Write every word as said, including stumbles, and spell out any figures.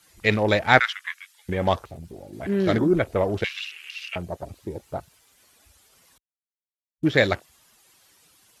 en ole ärsykäinen, kun minä maksan tuolle. Mm. Se on niin kuin yllättävän usein tämän tapaisesti, että kysellä